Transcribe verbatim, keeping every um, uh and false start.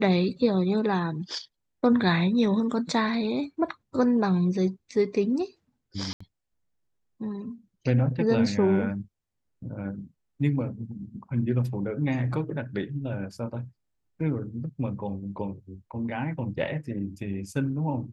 Đấy kiểu như là con gái nhiều hơn con trai ấy, mất cân bằng giới giới tính ấy. Ừ. Ừ. Cái đó chắc Dân là số. à, à, nhưng mà hình như là phụ nữ Nga có cái đặc điểm là sao ta, tức là lúc mà còn còn con gái còn trẻ thì thì xinh đúng không,